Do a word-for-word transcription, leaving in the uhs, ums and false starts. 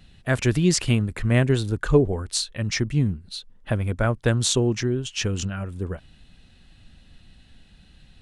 After these came the commanders of the cohorts and tribunes, having about them soldiers chosen out of the rest.